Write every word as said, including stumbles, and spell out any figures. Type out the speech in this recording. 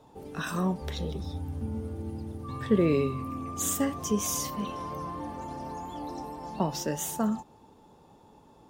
rempli, plus satisfait. On se sent